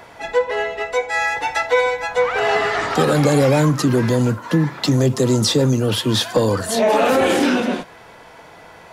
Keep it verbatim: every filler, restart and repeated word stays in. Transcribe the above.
Per andare avanti dobbiamo tutti mettere insieme i nostri sforzi.